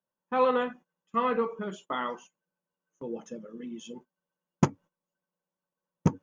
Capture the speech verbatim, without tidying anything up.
Helena tied up her spouse for whatever reason.